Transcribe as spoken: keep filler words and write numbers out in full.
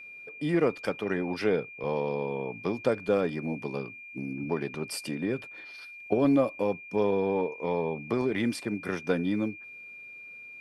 Ирод, который уже э, был тогда, ему было более двадцати лет, он э, по, э, был римским гражданином,